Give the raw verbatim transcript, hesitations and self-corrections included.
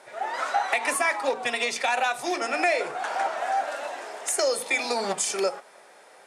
É que sai coppia che scarra a funo, non è? Sono spillucciola.